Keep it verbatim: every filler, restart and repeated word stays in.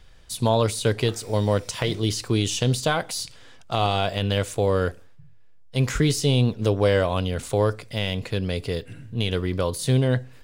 smaller circuits or more tightly squeezed shim stacks, uh, and therefore increasing the wear on your fork and could make it need a rebuild sooner.